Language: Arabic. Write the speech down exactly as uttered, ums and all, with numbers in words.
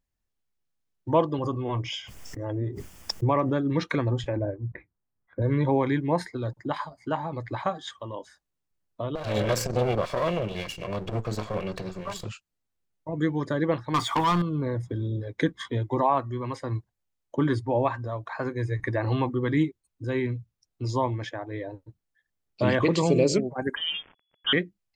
برضه ما تضمنش يعني. المرض ده المشكلة ملوش علاج، فاهمني؟ هو ليه المصل، لا اتلحق اتلحق، ما اتلحقش خلاص. فلا يعني المثل ده بيبقى حقن ولا إيه؟ عشان هو ادوله كذا حقنة كده في المستشفى. هو بيبقوا تقريبا خمس حقن في الكتف، جرعات بيبقى مثلا كل أسبوع واحدة أو حاجة زي كده يعني. هما بيبقى ليه زي نظام ماشي عليه يعني، في الكتف فياخدهم لازم؟ وبعد كده إيه؟